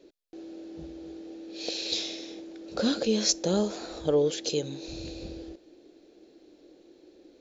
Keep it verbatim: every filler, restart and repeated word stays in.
как я стал русским